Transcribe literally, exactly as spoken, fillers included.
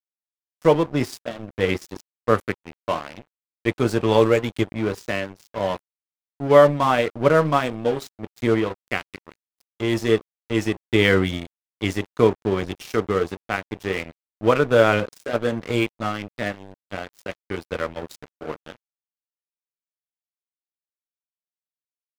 probably spend-based is perfectly fine because it'll already give you a sense of who are my, what are my most material categories. Is it is it dairy? Is it cocoa? Is it sugar? Is it packaging? What are the seven, eight, nine, ten uh, sectors that are most important?